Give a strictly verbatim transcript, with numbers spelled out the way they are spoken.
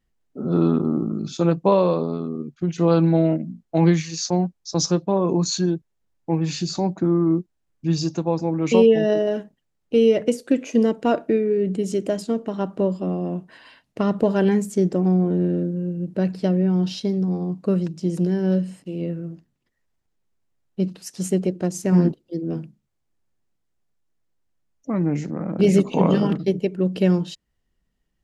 euh, ce n'est pas euh, culturellement enrichissant. Ça ne serait pas aussi enrichissant que visiter par exemple le Et, Japon. euh, et est-ce que tu n'as pas eu d'hésitation par rapport à, par rapport à l'incident euh, bah, qu'il y a eu en Chine en covid dix-neuf et, euh, et tout ce qui s'était passé en Hmm. deux mille vingt? Ouais, mais je, Les je crois. étudiants qui étaient bloqués en Chine.